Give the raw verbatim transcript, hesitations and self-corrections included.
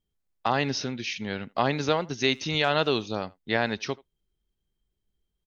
Aynısını düşünüyorum. Aynı zamanda zeytinyağına da uzağım. Yani çok